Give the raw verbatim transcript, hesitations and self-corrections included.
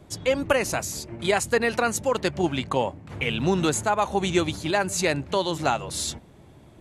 empresas y hasta en el transporte público. El mundo está bajo videovigilancia en todos lados.